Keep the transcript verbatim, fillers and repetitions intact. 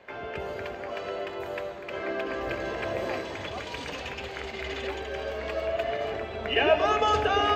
山本